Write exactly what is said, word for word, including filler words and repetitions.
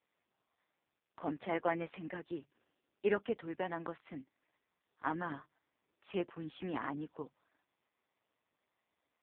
검찰관의 생각이 이렇게 돌변한 것은 아마 제 본심이 아니고